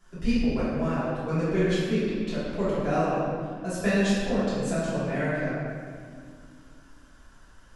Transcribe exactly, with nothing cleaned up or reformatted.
The people went wild when the British fleet took Portobello, a Spanish port in Central America.